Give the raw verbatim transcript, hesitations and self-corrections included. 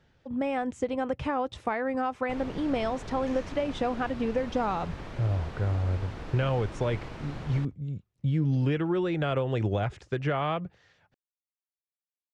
Old man sitting on the couch firing off random emails telling the Today Show how to do their job. Oh, God. No, it's like you you literally not only left the job,